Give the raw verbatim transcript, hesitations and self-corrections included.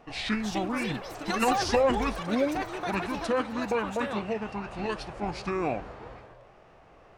Shane Vereen to the outside with Rule, and a good tackle made by Michael Hubbard, who collects the first down.